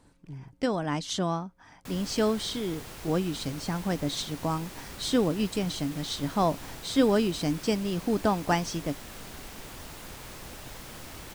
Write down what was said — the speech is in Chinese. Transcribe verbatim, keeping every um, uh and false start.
对我来说，灵修是我与神相会的时光，是我遇见神的时候，是我与神建立互动关系的